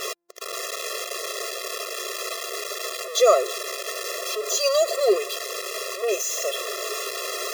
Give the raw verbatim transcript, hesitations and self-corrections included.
Джой, Тину Хуй, мистер.